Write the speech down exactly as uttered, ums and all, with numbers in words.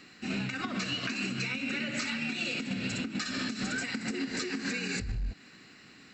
Come on, gang, better tap in. Tap, tap, tap in.